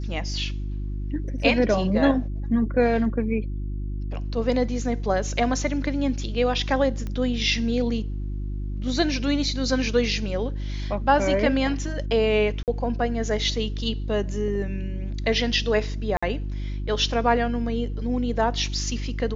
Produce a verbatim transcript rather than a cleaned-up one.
Conheces? É antiga. Não, nunca, nunca vi. Pronto, estou a ver na Disney Plus. É uma série um bocadinho antiga. Eu acho que ela é de dois mil e... Dos anos, do início dos anos dois mil. Okay. Basicamente, é, tu acompanhas esta equipa de um, agentes do F B I. Eles trabalham numa, numa unidade específica do